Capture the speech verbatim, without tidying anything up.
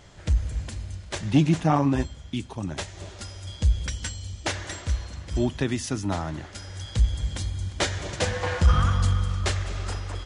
Digitalne ikone. Putevi saznanja.